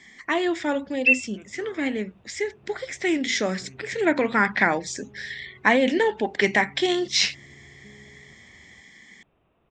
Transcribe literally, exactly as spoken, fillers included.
Aí eu falo com ele assim, você não vai levar... Você... Por que, que você tá indo de shorts? Por que, que você não vai colocar uma calça? Aí ele, não, pô, porque tá quente.